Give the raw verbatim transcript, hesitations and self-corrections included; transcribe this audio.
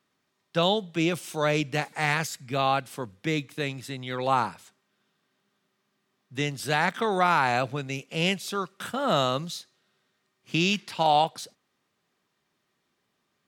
Don't be afraid to ask God for big things in your life. Then Zechariah, when the answer comes, he talks